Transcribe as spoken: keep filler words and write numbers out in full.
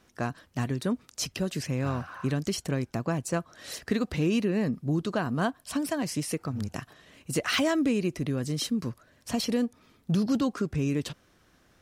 그러니까 나를 좀 지켜주세요. 아. 이런 뜻이 들어있다고 하죠. 그리고 베일은 모두가 아마 상상할 수 있을 겁니다. 이제 하얀 베일이 드리워진 신부. 사실은 누구도 그 베일을